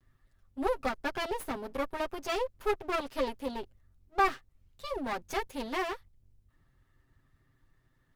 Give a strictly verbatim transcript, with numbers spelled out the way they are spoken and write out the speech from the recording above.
ମୁଁ ଗତକାଲି ସମୁଦ୍ରକୂଳକୁ ଯାଇ ଫୁଟବଲ ଖେଳିଥିଲି। ବାଃ, କି ମଜା ଥିଲା!